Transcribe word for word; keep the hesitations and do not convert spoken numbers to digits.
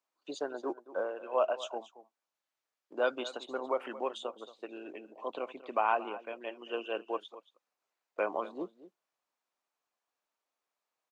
في صندوق آه، اللي هو اسهم، ده بيستثمروا بقى في البورصه، بس ال- المخاطره فيه بتبقى عاليه، فاهم، لانه زيه زي البورصه. فاهم قصدي؟